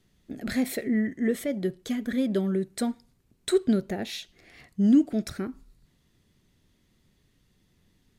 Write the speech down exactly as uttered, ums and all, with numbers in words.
Bref, le fait de cadrer dans le temps toutes nos tâches nous contraint